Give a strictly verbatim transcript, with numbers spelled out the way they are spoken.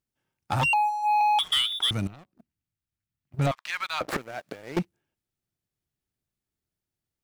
I've given up, but I've given up for that day.